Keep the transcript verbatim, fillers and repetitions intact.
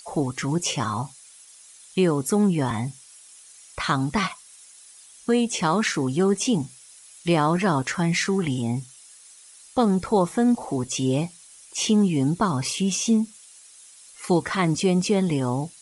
虎竹桥，柳宗元，唐代。危桥属幽静，缭绕穿疏林。迸拓分苦节，青云抱虚心。俯看涓涓流，